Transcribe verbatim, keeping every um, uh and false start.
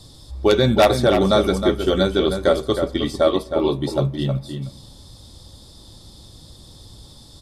Pueden darse algunas descripciones de los cascos utilizados por los bizantinos.